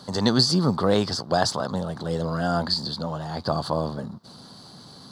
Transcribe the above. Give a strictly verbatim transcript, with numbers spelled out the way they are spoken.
And then it was even great because Wes let me like lay them around because there's no one to act off of, and